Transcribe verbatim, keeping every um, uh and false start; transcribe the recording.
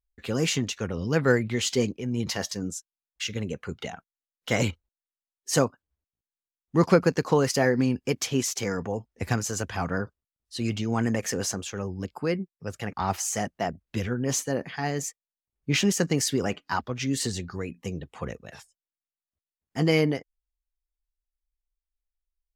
circulation to go to the liver, you're staying in the intestines. You're going to get pooped out. Okay. So real quick with the cholestyramine, it tastes terrible. It comes as a powder. So you do want to mix it with some sort of liquid that's going to offset that bitterness that it has. Usually something sweet like apple juice is a great thing to put it with. And then